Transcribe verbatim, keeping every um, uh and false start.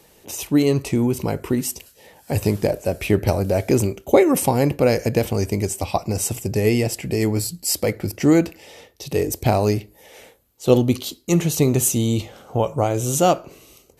three and two with my Priest. I think that that Pure Pally deck isn't quite refined, but I, I definitely think it's the hotness of the day. Yesterday was spiked with Druid. Today is Pally. So it'll be interesting to see what rises up.